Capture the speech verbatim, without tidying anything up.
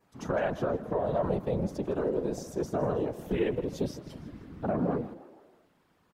trash. I've tried how many things to get over this. It's not really a fear, but it's just, I don't know.